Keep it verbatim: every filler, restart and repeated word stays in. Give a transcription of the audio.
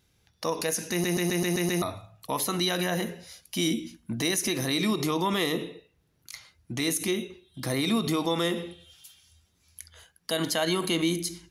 तो कह सकते हैं ऑप्शन दिया गया है कि देश के घरेलू उद्योगों में देश के घरेलू उद्योगों में कर्मचारियों के बीच